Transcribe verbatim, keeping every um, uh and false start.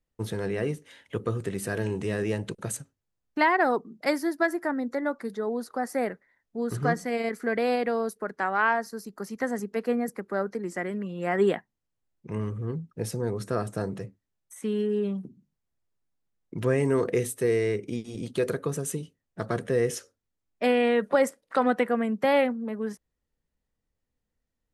funcionalidad y lo puedes utilizar en el día a día en tu casa. Claro, eso es básicamente lo que yo busco hacer. Busco Ujú. hacer floreros, portavasos y cositas así pequeñas que pueda utilizar en mi día a día. Ujú, eso me gusta bastante. Sí. Bueno, este, ¿y, y qué otra cosa sí? Aparte de eso. Eh, pues como te comenté, me gusta